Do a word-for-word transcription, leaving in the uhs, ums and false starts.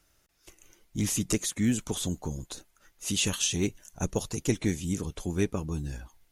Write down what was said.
Il fit excuse pour son compte, fit chercher, apporter quelques vivres trouvés par bonheur.